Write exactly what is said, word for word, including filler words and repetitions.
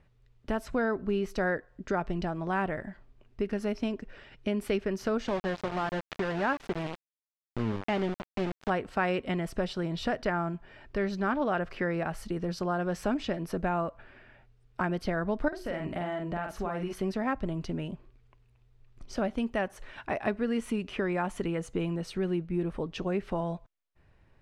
that's where we start dropping down the ladder. Because I think in Safe and Social, there's a lot of curiosity. Mm. And in, in Flight, Fight, and especially in Shutdown, there's not a lot of curiosity. There's a lot of assumptions about, I'm a terrible person, and that's why these things are happening to me. So I think that's, I, I really see curiosity as being this really beautiful, joyful